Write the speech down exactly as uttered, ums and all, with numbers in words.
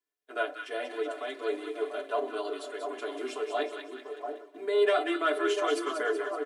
And that jangly, twangly, that double melody string, which I usually like, may not be my first choice for Fairfax.